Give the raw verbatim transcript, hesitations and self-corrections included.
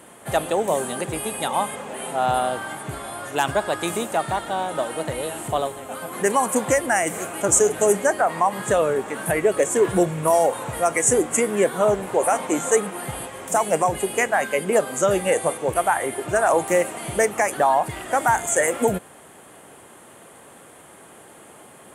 Chăm chú vào những cái chi tiết nhỏ, uh, làm rất là chi tiết cho các đội có thể follow. Đến vòng chung kết này, thật sự tôi rất là mong chờ thấy được cái sự bùng nổ và cái sự chuyên nghiệp hơn của các thí sinh. Trong cái vòng chung kết này, cái điểm rơi nghệ thuật của các bạn ấy cũng rất là ok. Bên cạnh đó, các bạn sẽ bùng